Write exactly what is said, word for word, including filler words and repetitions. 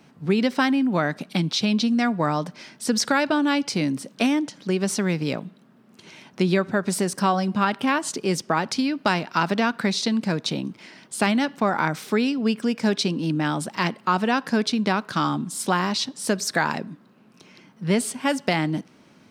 redefining work and changing their world, subscribe on iTunes and leave us a review. The Your Purpose is Calling podcast is brought to you by Avada Christian Coaching. Sign up for our free weekly coaching emails at avadacoaching.com slash subscribe. This has been